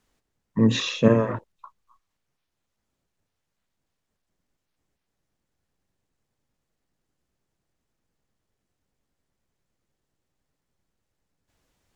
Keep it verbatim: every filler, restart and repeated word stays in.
مش